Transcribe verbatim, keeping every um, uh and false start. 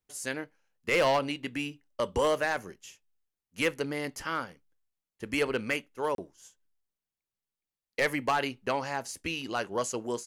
center, they all need to be above average. Give the man time to be able to make throws. Everybody don't have speed like Russell Wilson